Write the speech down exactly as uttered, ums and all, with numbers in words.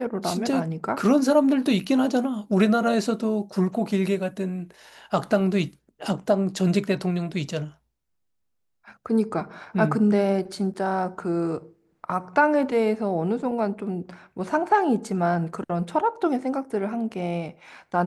실제로 라면 진짜 아닌가? 그런 사람들도 있긴 하잖아. 우리나라에서도 굵고 길게 갔던 악당도, 있- 악당 전직 대통령도 있잖아. 그니까. 아, 음, 근데 진짜 그 악당에 대해서 어느 순간 좀 뭐 상상이 있지만 그런 철학적인 생각들을 한 게